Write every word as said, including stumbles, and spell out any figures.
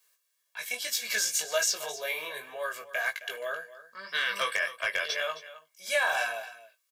I think it's because it's less of a lane and more of a back door. Mm-hmm. Mm, okay, I got you. you know? Yeah.